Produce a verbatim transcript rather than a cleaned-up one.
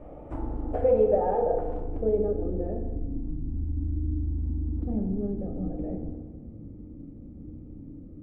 Pretty bad. What do you don't wonder? I really don't want to go.